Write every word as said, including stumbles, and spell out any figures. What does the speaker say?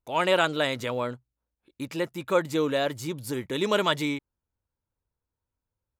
कोणें रांदलां हें जेवण? इतलें तिखट जेवल्यार जीब जळटली मरे म्हाजी.